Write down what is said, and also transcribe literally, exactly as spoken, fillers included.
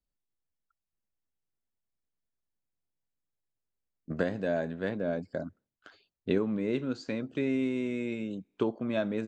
Verdade, verdade, cara. Eu mesmo, eu sempre tô com minha mesa